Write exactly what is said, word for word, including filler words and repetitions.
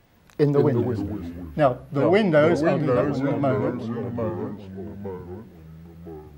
in the in windows. The windows. Now, the now, windows, the windows I'll do that one in a moment.